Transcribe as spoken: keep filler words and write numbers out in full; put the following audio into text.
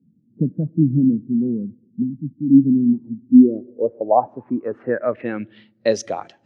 confessing him as Lord, not just believing in an idea or philosophy of him as God.